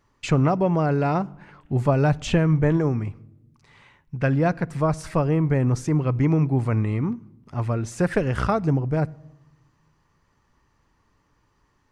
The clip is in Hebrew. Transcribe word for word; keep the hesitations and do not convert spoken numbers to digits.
שונה במעלה ובעלת שם בינלאומי. דליה כתבה ספרים בנושאים רבים ומגוונים, אבל ספר אחד למרבה